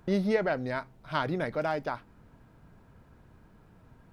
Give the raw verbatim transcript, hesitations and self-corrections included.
เหี้ยแบบเนี้ยหาที่ไหนก็ได้จ้ะ